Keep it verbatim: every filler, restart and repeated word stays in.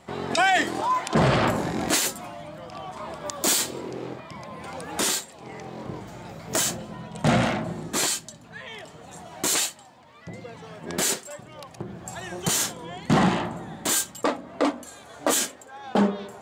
Play!